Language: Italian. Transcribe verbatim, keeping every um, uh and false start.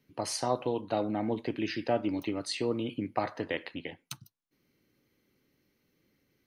passato da una molteplicità di motivazioni in parte tecniche.